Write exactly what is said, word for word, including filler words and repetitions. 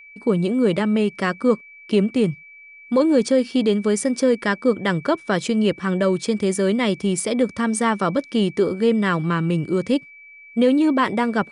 của những người đam mê cá cược, kiếm tiền. Mỗi người chơi khi đến với sân chơi cá cược đẳng cấp và chuyên nghiệp hàng đầu trên thế giới này thì sẽ được tham gia vào bất kỳ tựa game nào mà mình ưa thích. Nếu như bạn đang gặp